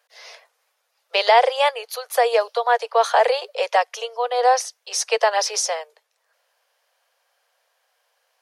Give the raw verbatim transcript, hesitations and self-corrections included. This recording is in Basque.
Belarrian itzultzaile automatikoa jarri eta klingoneraz hizketan hasi zen.